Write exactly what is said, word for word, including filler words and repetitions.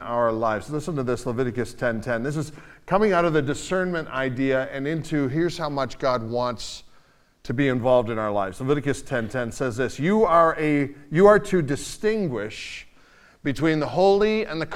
our lives. Listen to this, Leviticus ten ten. This is coming out of the discernment idea and into here's how much God wants to be involved in our lives. Leviticus ten ten says this, you are a you are to distinguish between the holy and the